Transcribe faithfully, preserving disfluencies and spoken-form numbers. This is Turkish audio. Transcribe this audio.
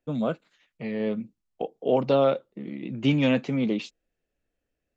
var. Ee, o- Orada e, din yönetimiyle işte